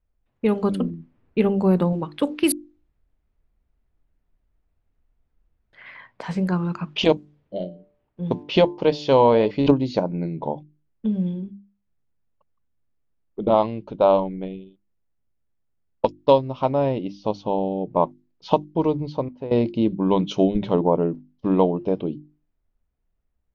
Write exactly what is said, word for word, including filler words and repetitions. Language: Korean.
이런 거 좀, 음, 이런 거에 너무 막 쫓기 자신감을 피어, 갖고, 어, 그 음, 피어 프레셔에 휘둘리지 않는 거. 음, 그다음, 그 다음에 어떤 하나에 있어서 막 섣부른 선택이 물론 좋은 결과를 불러올 때도 있,